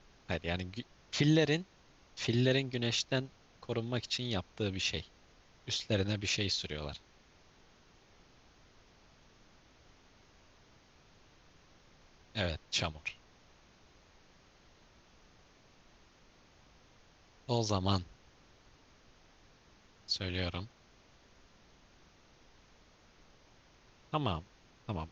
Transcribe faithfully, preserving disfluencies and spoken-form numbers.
Hayır yani gü- fillerin fillerin güneşten korunmak için yaptığı bir şey. Üstlerine bir şey sürüyorlar. Evet, çamur. O zaman söylüyorum. Tamam. Tamam.